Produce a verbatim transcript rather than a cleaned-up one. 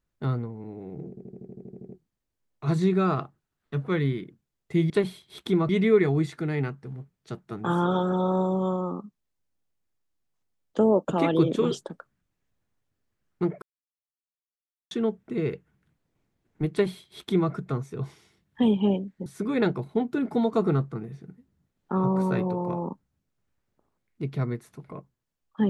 あのー味が、やっぱり、手ぎちゃ引きまぎりよりは美味しくないなって思っちゃったんですよ。ああ、どう変わり結構ちょ、ましたか？なんか、調子乗って、めっちゃ引きまくったんですよ。はいはいはい。すごいなんか本当に細かくなったんですよね。あ白菜とか、あ、はで、キャベツとか。い